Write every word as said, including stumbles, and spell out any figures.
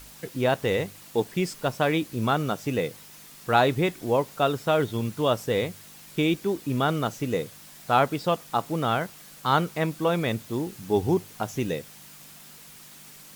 ইয়াতে অফিচ কাছাৰী ইমান নাছিলে, প্ৰাইভেট ৱৰ্ক কালচাৰ যোনটো আছে সেইটো ইমান নাছিলে, তাৰপিছত আপোনাৰ আনএমপ্লয়মেণ্টটো বহুত আছিলে